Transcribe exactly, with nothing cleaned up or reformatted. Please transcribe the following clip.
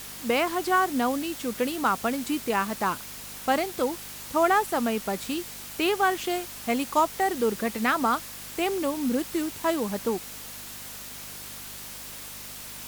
બે હજાર નવની ચૂંટણીમાં પણ જીત્યા હતા, પરંતુ થોડા સમય પછી તે વર્ષે હેલિકોપ્ટર દુર્ઘટનામાં તેમનું મૃત્યુ થયું હતું.